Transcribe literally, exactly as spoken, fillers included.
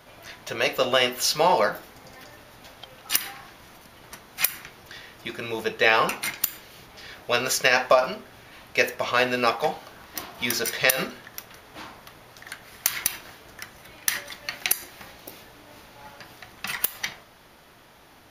To make the length smaller, you can move it down. When the snap button gets behind the knuckle, use a pin